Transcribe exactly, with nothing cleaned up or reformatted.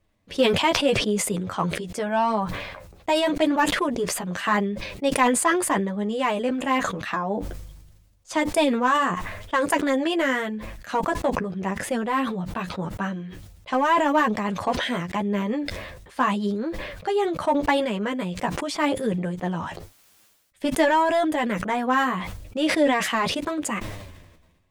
เพียงแค่เทพีศิลป์ของฟิตเจอรัลด์แต่ยังเป็นวัตถุดิบสำคัญในการสร้างสรรค์นวนิยายเล่มแรกของเขาชัดเจนว่าหลังจากนั้นไม่นานเขาก็ตกหลุมรักเซลดาหัวปักหัวปั๊มทว่าระหว่างการคบหากันนั้นฝ่ายหญิงก็ยังคงไปไหนมาไหนกับผู้ชายอื่นโดยตลอดฟิตเจอรัลด์เริ่มตระหนักได้ว่านี่คือราคาที่ต้องจ่าย